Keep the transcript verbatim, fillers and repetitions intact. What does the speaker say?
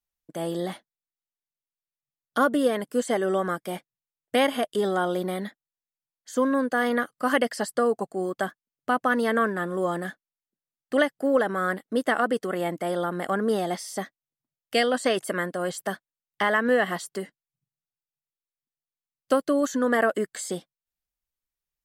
teille. Abien kyselylomake, perheillallinen, sunnuntaina kahdeksas toukokuuta papan ja nonnan luona. Tule kuulemaan, mitä abiturienteillamme on mielessä. Kello seitsemäntoista. Älä myöhästy. Totuus numero yksi.